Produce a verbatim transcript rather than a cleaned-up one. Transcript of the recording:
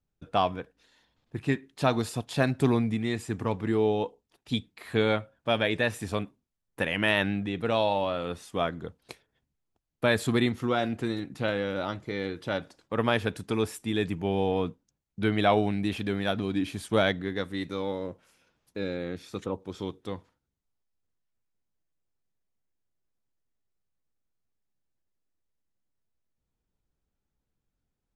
realtà, perché c'ha questo accento londinese proprio tic. Poi vabbè, i testi sono tremendi, però eh, swag. Poi è super influente, cioè anche, cioè, ormai c'è tutto lo stile tipo duemilaundici-duemiladodici swag, capito? Eh, ci sto troppo sotto.